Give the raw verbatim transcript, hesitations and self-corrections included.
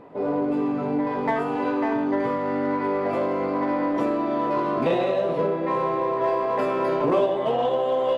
Never grow old.